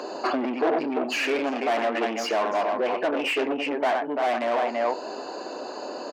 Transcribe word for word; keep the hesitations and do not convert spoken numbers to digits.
Condigo-inut Sherman painel gerencial. Berta mexer no painel.